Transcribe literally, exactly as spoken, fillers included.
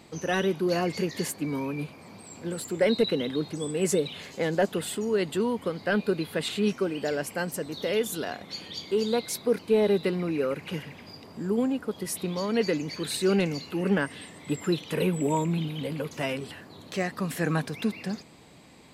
Incontrare due altri testimoni. Lo studente che nell'ultimo mese è andato su e giù con tanto di fascicoli dalla stanza di Tesla e l'ex portiere del New Yorker, l'unico testimone dell'incursione notturna di quei tre uomini nell'hotel. Che ha confermato tutto?